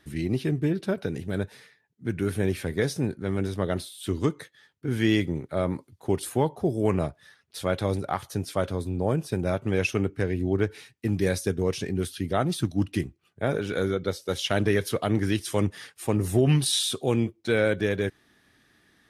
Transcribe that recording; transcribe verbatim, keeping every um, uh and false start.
wenig im Bild hat. Denn ich meine, wir dürfen ja nicht vergessen, wenn wir das mal ganz zurück bewegen, ähm, kurz vor Corona, zweitausendachtzehn, zweitausendneunzehn, da hatten wir ja schon eine Periode, in der es der deutschen Industrie gar nicht so gut ging. Ja, also das, das scheint ja jetzt so angesichts von von Wumms und äh, der der